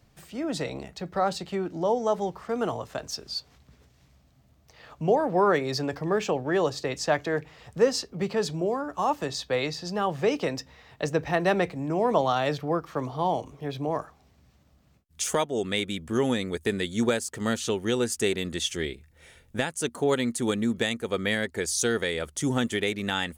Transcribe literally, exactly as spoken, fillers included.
refusing to prosecute low-level criminal offenses. More worries in the commercial real estate sector, this because more office space is now vacant as the pandemic normalized work from home. Here's more. Trouble may be brewing within the U S commercial real estate industry. That's according to a new Bank of America survey of two hundred eighty-nine